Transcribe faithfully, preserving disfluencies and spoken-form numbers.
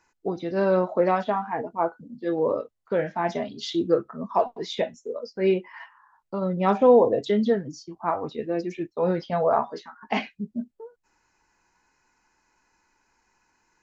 我觉得回到上海的话，可能对我个人发展也是一个更好的选择。所以，呃，你要说我的真正的计划，我觉得就是总有一天我要回上海。